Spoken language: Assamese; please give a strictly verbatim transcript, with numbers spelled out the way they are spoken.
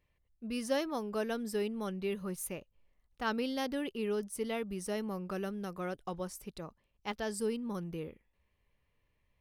বিজয়মঙ্গলম জৈন মন্দিৰ হৈছে তামিলনাডুৰ ইৰোড জিলাৰ বিজয়মঙ্গলম নগৰত অৱস্থিত এটা জৈন মন্দিৰ।